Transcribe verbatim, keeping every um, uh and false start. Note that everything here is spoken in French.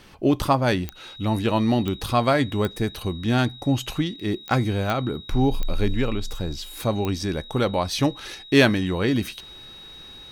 Au travail, l'environnement de travail doit être bien construit et agréable pour réduire le stress, favoriser la collaboration et améliorer l'efficacité.